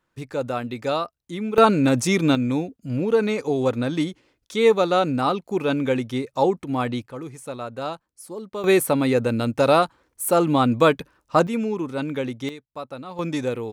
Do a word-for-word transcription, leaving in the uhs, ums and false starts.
ಅಭಿಕ-ದಾಂಡಿಗ ಇಮ್ರಾನ್ ನಜೀರ್ನನ್ನು ಮೂರನೇ ಓವರ್ನಲ್ಲಿ ಕೇವಲ ನಾಲ್ಕು ರನ್ಗಳಿಗೆ ಔಟ್ ಮಾಡಿ ಕಳುಹಿಸಲಾದ ಸ್ವಲ್ಪವೇ ಸಮಯದ ನಂತರ ಸಲ್ಮಾನ್ ಬಟ್ ಹದಿಮೂರು ರನ್ಗಳಿಗೆ ಪತನ ಹೊಂದಿದರು.